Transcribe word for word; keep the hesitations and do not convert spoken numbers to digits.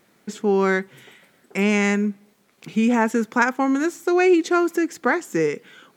for, and he has his platform, and this is the way he chose to express it.